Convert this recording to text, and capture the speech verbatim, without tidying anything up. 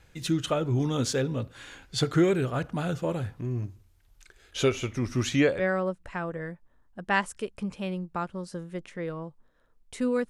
I tyve tredive hundrede salmer, så kører det ret meget for dig. Mm. Så, så du, du siger... A barrel of powder, a basket containing bottles of vitriol, two or